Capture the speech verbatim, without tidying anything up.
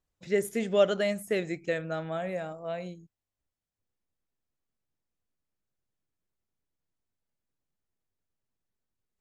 Prestij bu arada en sevdiklerimden var ya. Ay.